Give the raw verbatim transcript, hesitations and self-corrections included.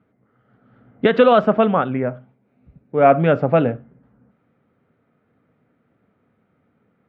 या चलो असफल मान लिया, कोई आदमी असफल है,